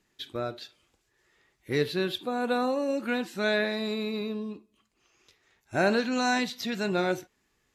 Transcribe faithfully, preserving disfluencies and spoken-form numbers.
But it's a spot o' great fame, and it lies to the north.